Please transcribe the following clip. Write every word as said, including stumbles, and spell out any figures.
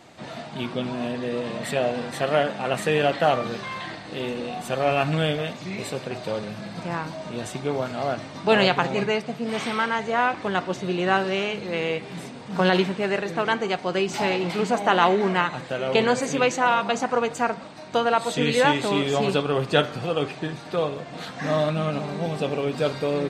Y con el, o sea, cerrar a las seis de la tarde, eh, cerrar a las nueve, es otra historia. Ya. Y así que bueno, a ver. Bueno, a ver, y a partir de este fin de semana ya, con la posibilidad de... Eh, con la licencia de restaurante ya podéis eh, incluso hasta la una, hasta la que una, no sé sí. si vais a vais a aprovechar toda la posibilidad. Sí, sí, o, sí, vamos sí. a aprovechar todo lo que todo. No, no, no, vamos a aprovechar todo.